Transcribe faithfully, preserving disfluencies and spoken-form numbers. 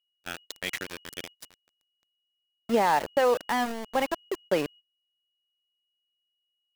uh, to make sure that they're getting? Yeah, so um, when it comes to sleep,